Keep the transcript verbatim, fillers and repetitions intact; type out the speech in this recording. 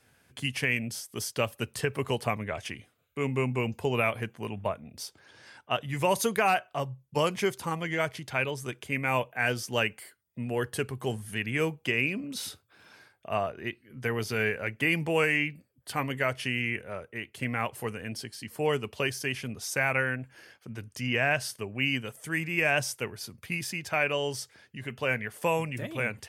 Keychains, the stuff, the typical Tamagotchi. Boom, boom, boom, pull it out, hit the little buttons. Uh, you've also got a bunch of Tamagotchi titles that came out as like more typical video games. Uh, it, there was a, a Game Boy Tamagotchi. Uh, it came out for the N sixty-four, the PlayStation, the Saturn, for the D S, the Wii, the three D S. There were some P C titles you could play on your phone. You Dang. could play on